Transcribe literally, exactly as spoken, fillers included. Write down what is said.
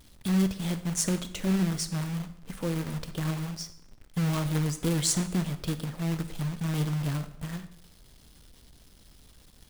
and yet he had been so determined this morning, before he went to Gallows, and while he was there something had taken hold of him and made him gallop back.